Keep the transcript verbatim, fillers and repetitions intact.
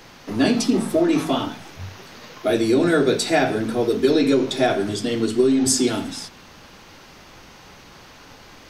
In nineteen forty-five, by the owner of a tavern called the Billy Goat Tavern. His name was William Sianis.